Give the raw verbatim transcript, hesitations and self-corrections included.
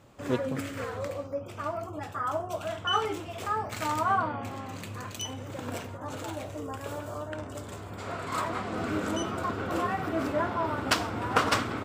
Gitu. Tahu aku nggak tahu, tahu lebih kayak tahu toh. Tapi nggak sembarangan orang. Tapi kemarin udah bilang kalau ada